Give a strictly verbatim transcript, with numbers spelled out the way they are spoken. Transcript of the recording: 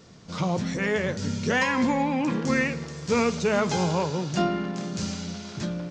Cuphead gambled with the devil.